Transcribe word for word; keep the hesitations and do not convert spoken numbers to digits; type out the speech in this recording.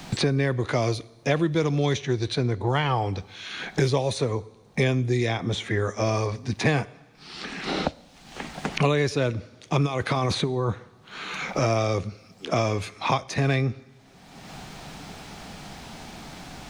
It's in there because every bit of moisture that's in the ground is also in the atmosphere of the tent. Like I said, I'm not a connoisseur uh, of hot tenting.